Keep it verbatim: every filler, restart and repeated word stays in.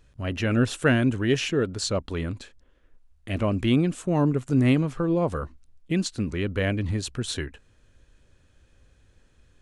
My generous friend reassured the suppliant, and on being informed of the name of her lover, instantly abandoned his pursuit.